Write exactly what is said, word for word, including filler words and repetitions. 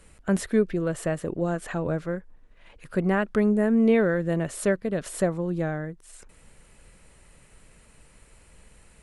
Unscrupulous as it was, however, it could not bring them nearer than a circuit of several yards.